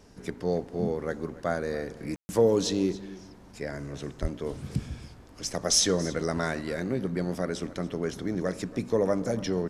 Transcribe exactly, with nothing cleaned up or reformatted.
che può, può raggruppare i tifosi che hanno soltanto questa passione per la maglia, e noi dobbiamo fare soltanto questo, quindi qualche piccolo vantaggio